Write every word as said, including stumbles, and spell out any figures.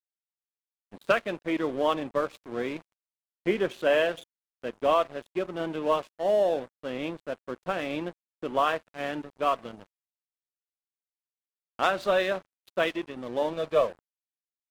In Second Peter one in verse three, Peter says that God has given unto us all things that pertain to life and godliness. Isaiah stated in the long ago